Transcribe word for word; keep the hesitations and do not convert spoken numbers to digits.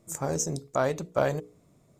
Fall sind beide Beine